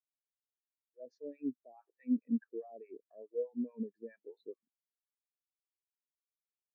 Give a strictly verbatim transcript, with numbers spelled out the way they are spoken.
Wrestling, boxing, and karate are well known examples of this.